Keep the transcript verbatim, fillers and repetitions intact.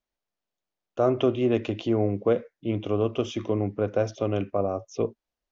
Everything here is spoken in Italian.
Tanto dire che chiunque, introdottosi con un pretesto nel palazzo